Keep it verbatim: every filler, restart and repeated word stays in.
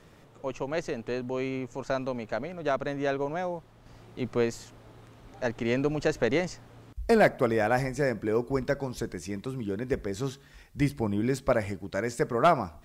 Ocho meses, entonces voy forzando mi camino, ya aprendí algo nuevo y pues adquiriendo mucha experiencia. En la actualidad la Agencia de Empleo cuenta con setecientos millones de pesos disponibles para ejecutar este programa.